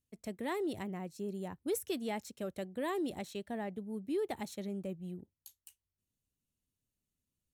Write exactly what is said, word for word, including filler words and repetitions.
ta Grammy a Najeriya. Wizkid ya ci kyautar Grammy a shekarar dubu biyu da ashirin da biyu.